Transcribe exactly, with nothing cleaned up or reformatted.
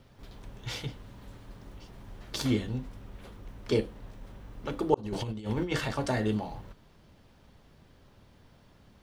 เขียนเก็บแล้วก็บ่นอยู่คนเดียวไม่มีใครเข้าใจเลยหมอ